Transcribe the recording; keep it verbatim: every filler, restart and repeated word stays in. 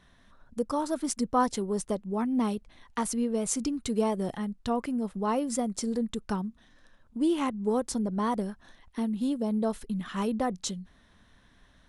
The cause of his departure was that one night, as we were sitting together and talking of wives and children to come, we had words on the matter, and he went off in high dudgeon.